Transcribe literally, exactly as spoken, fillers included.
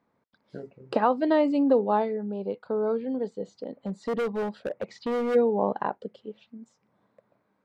Okay. Galvanizing the wire made it corrosion resistant and suitable for exterior wall applications.